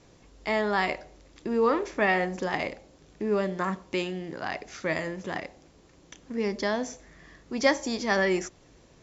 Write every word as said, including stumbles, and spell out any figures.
and like we weren't friends like we were nothing like friends like we were just we just see each other in